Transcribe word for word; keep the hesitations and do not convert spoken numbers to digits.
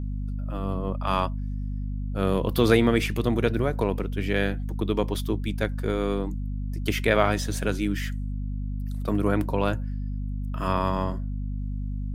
a o to zajímavější potom bude druhé kolo, protože pokud doba postoupí, tak ty těžké váhy se srazí už v tom druhém kole a